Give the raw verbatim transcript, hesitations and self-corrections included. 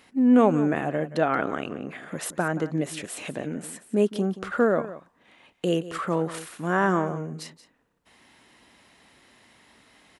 "No matter, darling," responded Mistress Hibbins, making Pearl a profound